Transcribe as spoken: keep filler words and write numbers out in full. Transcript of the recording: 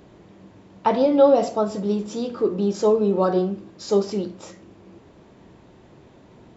I didn't know responsibility could be so rewarding so sweet